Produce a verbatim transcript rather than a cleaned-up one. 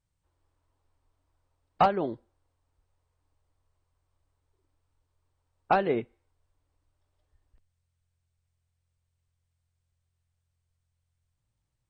Allons. Allez.